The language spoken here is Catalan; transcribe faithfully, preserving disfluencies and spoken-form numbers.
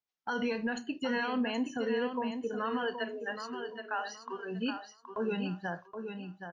El diagnòstic generalment s'hauria de confirmar amb la determinació d'un calci corregit o ionitzat.